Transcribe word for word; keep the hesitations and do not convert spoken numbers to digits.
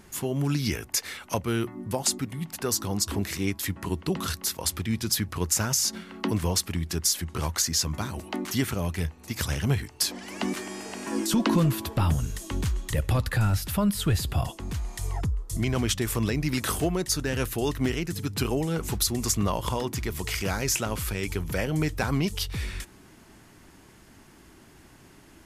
formuliert. Aber was bedeutet das ganz konkret für Produkt? Was bedeutet es für Prozess? Und was bedeutet es für Praxis am Bau? Diese Fragen, die klären wir heute. Zukunft bauen. Der Podcast von Swisspar. Mein Name ist Stefan Lendi. Willkommen zu dieser Folge. Wir reden über die Rolle von besonders nachhaltigen, von kreislauffähiger Wärmedämmung.